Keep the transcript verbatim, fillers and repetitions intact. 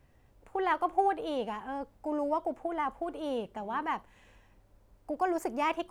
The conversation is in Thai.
พูดแล้วก็พูดอีกอ่ะเออกูรู้ว่ากูพูดแล้วพูดอีกแต่ว่าแบบกูก็รู้สึกแย่ที่